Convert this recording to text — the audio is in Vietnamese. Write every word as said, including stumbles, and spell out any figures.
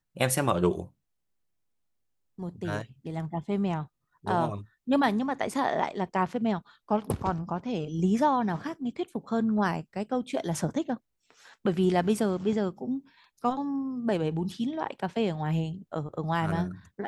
Em sẽ mở đủ. Một Đấy, tỷ để làm cà phê mèo. đúng Ờ, rồi. nhưng mà nhưng mà tại sao lại là cà phê mèo? Có còn có thể lý do nào khác nghe thuyết phục hơn ngoài cái câu chuyện là sở thích không? Bởi vì là bây giờ bây giờ cũng có bảy bảy bốn chín loại cà phê ở ngoài hình ở ở ngoài À, mà,